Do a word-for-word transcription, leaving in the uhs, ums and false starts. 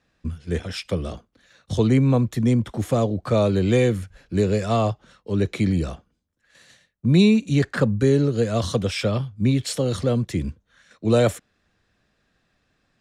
להשתלה. חולים ממתינים תקופה ארוכה ללב, לריאה או לכליה. מי יקבל ריאה חדשה? מי יצטרך להמתין? אולי אפילו